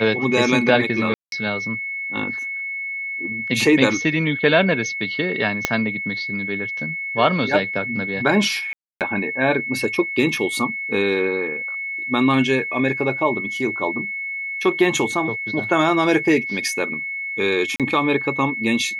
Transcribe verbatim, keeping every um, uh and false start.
Evet, Onu kesinlikle değerlendirmek herkesin lazım. görmesi lazım. Evet. E, Şey gitmek der, istediğin ülkeler neresi peki? Yani sen de gitmek istediğini belirttin. Var mı ya özellikle aklında bir yer? ben ş- hani eğer mesela çok genç olsam, e, ben daha önce Amerika'da kaldım, iki yıl kaldım. Çok genç olsam Çok güzel. muhtemelen Amerika'ya gitmek isterdim. E, çünkü Amerika tam genç